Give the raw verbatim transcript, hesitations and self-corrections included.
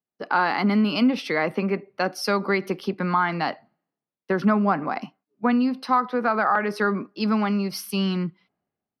uh, and in the industry. I think it, that's so great to keep in mind that there's no one way. When you've talked with other artists, or even when you've seen